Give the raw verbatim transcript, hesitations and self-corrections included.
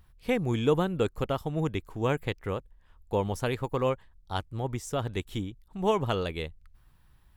সেই মূল্যৱান দক্ষতাসমূহ দেখুওৱাৰ ক্ষেত্ৰত কৰ্মচাৰীসকলৰ আত্মবিশ্বাস দেখি বৰ ভাল লাগে।